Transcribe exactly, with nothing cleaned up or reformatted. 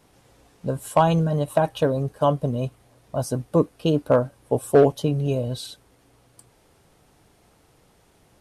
The Fine Manufacturing Company was a bookkeeper for fourteen years.